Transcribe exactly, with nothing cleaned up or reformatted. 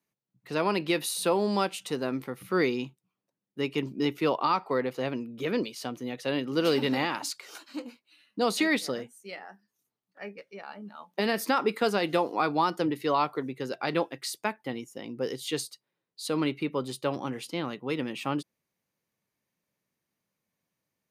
because I want to give so much to them for free. They can they feel awkward if they haven't given me something yet, because I literally didn't ask. No, seriously. Guess, yeah. I get, yeah, I know. And it's not because I don't I want them to feel awkward because I don't expect anything, but it's just so many people just don't understand. Like, wait a minute, Sean just